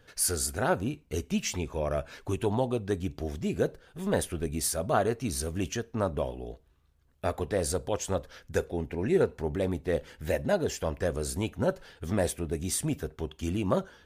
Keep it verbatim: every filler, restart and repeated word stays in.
са здрави, етични хора, които могат да ги повдигат, вместо да ги събарят и завличат надолу. Ако те започнат да контролират проблемите веднага, щом те възникнат, вместо да ги смитат под килима,